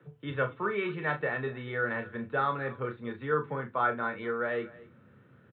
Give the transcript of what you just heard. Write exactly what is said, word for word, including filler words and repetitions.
He's a free agent at the end of the year and has been dominant, posting a zero point five nine E R A.